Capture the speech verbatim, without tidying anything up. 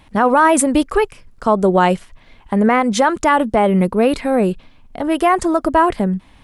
"Now rise and be quick," called the wife, and the man jumped out of bed in a great hurry and began to look about him.